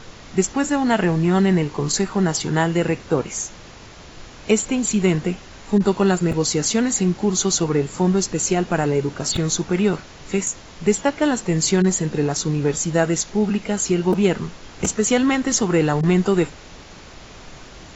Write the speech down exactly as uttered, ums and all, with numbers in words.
después de una reunión en el Consejo Nacional de Rectores. Este incidente, junto con las negociaciones en curso sobre el Fondo Especial para la Educación Superior, F E S, destaca las tensiones entre las universidades públicas y el gobierno, especialmente sobre el aumento de